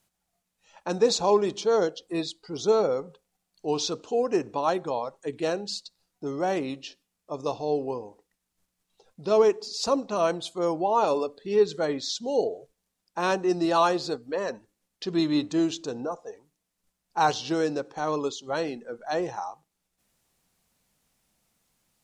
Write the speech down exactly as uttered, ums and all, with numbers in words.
And this holy church is preserved or supported by God against the rage of the whole world. Though it sometimes for a while appears very small and in the eyes of men to be reduced to nothing, as during the perilous reign of Ahab,